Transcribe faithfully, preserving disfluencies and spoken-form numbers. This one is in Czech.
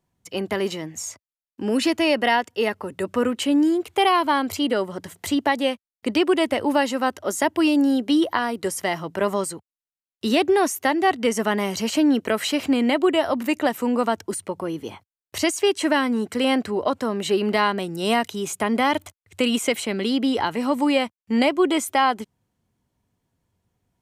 intelligence. Můžete je brát i jako doporučení, která vám přijdou vhod v případě, kdy budete uvažovat o zapojení B I do svého provozu. Jedno standardizované řešení pro všechny nebude obvykle fungovat uspokojivě. Přesvědčování klientů o tom, že jim dáme nějaký standard, který se všem líbí a vyhovuje, nebude stát